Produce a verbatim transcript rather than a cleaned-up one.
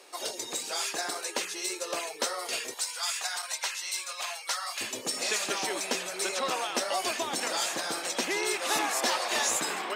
Drop down and get your eagle on, girl. Drop down and get your eagle on, girl. Six to shoot. The turnaround. Over Wagner. He can stop that.